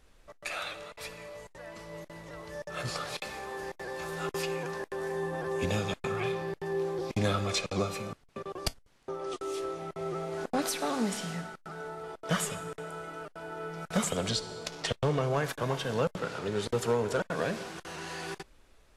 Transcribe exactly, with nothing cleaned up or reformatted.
God, I love you. I love you. I love you. You know that, right? You know how much I love you. What's wrong with you? Nothing. Nothing. I'm just telling my wife how much I love her. I mean, there's nothing wrong with that, right?